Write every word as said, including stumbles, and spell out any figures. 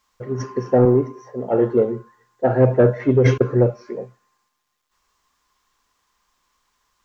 Aber dies besagt nichts von alledem, daher bleibt vieles Spekulation.